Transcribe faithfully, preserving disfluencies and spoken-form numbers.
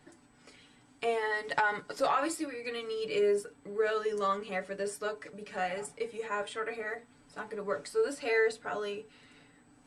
And um, so obviously what you're going to need is really long hair for this look, because if you have shorter hair, it's not going to work. So this hair is probably